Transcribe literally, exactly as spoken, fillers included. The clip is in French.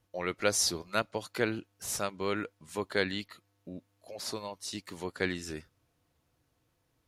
On le place sur n'importe quel symbole vocalique ou consonantique vocalisé.